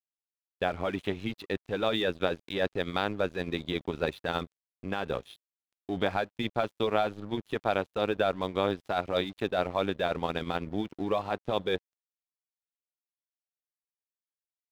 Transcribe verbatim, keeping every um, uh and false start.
در حالی که هیچ اطلاعی از وضعیت من و زندگی گذشته‌ام نداشت. او به حدی پست و رذل بود که پرستار درمانگاه صحرایی که در حال درمان من بود او را حتی به